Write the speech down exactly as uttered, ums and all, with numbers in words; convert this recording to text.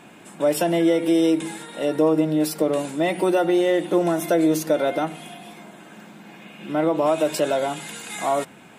वैसा नहीं है कि दो दिन यूज करो। मैं खुद अभी ये टू मंथ्स तक यूज कर रहा था, मेरे को बहुत अच्छा लगा। और